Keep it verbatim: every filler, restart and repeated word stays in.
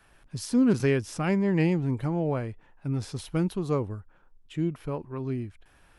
As soon as they had signed their names and come away, and the suspense was over, Jude felt relieved.